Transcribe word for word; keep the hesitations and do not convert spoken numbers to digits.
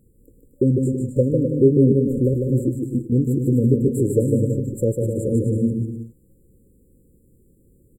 Und dann irgendwann klappen sich die Menschen in der Mitte zusammen. Das heißt, das ist eigentlich